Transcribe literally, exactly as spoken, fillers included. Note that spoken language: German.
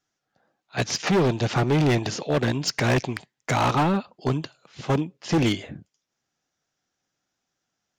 Als führende Familien des Ordens galten Gara und von Cilli.